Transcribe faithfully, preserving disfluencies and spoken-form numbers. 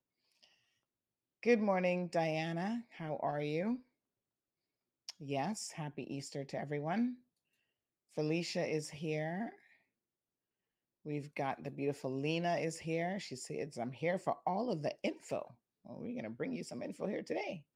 Good morning, Diana. How are you? Yes, happy Easter to everyone. Felicia is here. We've got the beautiful Lena is here. She says, I'm here for all of the info. Well, we're going to bring you some info here today.